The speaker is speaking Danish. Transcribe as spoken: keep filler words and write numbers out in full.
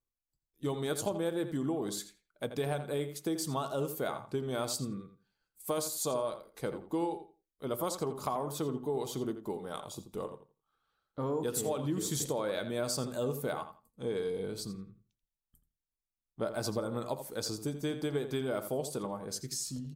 Jo, men jeg tror mere, det er biologisk. At det, er ikke, det er ikke så meget adfærd. Det er mere sådan, først så kan du gå, eller først kan du kravle, så kan du gå, og så kan du ikke gå mere, og så dør du. Okay, jeg tror, at livshistorie okay, okay. er mere sådan adfærd. Øh, sådan, altså, hvordan man op... Altså, det, det, det, det, det jeg forestiller mig, jeg skal ikke sige.